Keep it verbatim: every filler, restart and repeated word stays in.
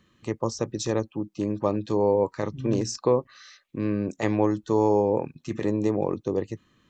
che possa piacere a tutti in quanto cartunesco, mm, è molto, ti prende molto perché